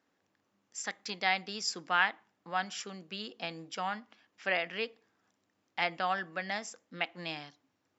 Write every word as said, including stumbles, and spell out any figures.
Saktiandi Supaat, Wan Soon Bee and John Frederick Adolphus McNair